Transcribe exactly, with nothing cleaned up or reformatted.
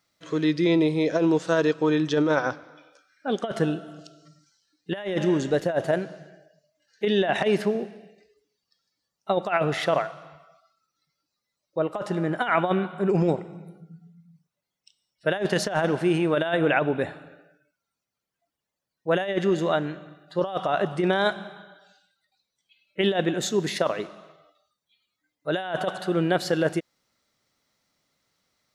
لدينه المفارق للجماعة. القتل لا يجوز بتاتا إلا حيث أوقعه الشرع، والقتل من أعظم الأمور فلا يتساهل فيه ولا يلعب به، ولا يجوز أن تراق الدماء إلا بالأسلوب الشرعي. ولا تقتلوا النفس التي